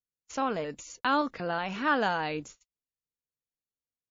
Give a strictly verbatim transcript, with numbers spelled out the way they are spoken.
solids, alkali halides.